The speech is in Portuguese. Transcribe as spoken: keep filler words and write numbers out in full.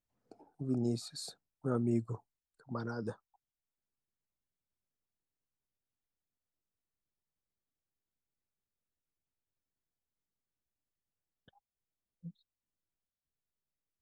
Vinícius, meu amigo, camarada.